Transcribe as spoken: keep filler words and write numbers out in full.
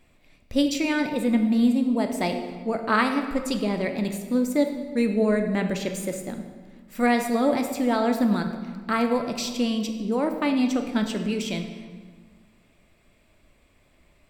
Patreon is an amazing website where I have put together an exclusive reward membership system. For as low as two dollars a month, I will exchange your financial contribution